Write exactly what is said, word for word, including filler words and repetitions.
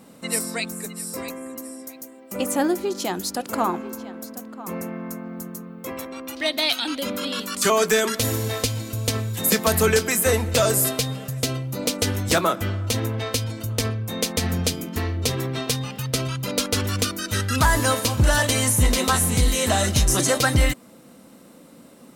Italyvisions dot com. Ready on the beat. Show them. C'est pas tous les presenters. Yeah man. Man of blood is in the masili like so Japan.